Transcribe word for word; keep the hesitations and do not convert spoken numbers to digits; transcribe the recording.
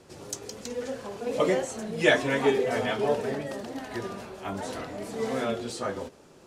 Okay. Yeah, can I get an envelope maybe? Good. I'm sorry. Well, just so I don't.